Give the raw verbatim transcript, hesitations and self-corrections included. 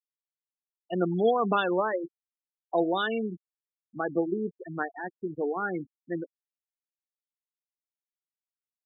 And the more my life aligns, my beliefs and my actions align, then